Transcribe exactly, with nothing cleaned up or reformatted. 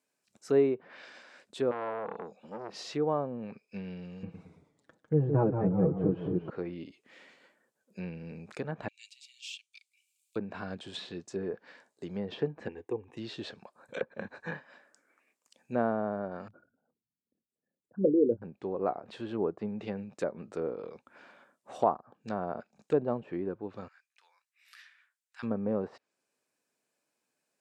所以就希望嗯认识他的朋友就是可以嗯跟他谈谈这件事，问他就是这里面深层的动机是什么。那他们列了很多啦，就是我今天讲的话，那断章取义的部分很多，他们没有